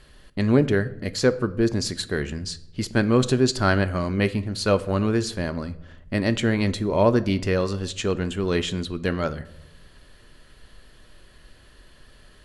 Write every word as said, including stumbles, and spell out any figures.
In winter, except for business excursions, he spent most of his time at home making himself one with his family and entering into all the details of his children's relations with their mother.